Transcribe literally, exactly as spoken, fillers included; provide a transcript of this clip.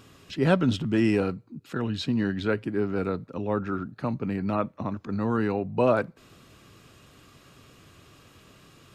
She happens to be a fairly senior executive at a, a larger company, not entrepreneurial, but